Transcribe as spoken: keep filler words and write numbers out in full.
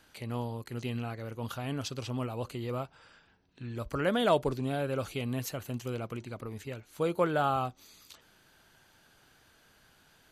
que no, que no tienen nada que ver con Jaén. Nosotros somos la voz que lleva los problemas y las oportunidades de los jiennenses al centro de la política provincial. Fue con la